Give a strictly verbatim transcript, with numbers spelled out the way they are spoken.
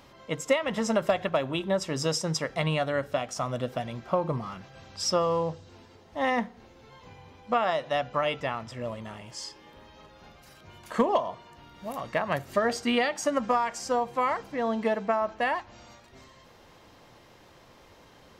Its damage isn't affected by weakness, resistance, or any other effects on the defending Pokemon. So, eh. But that Brightdown's really nice. Cool. Well, got my first E X in the box so far. Feeling good about that.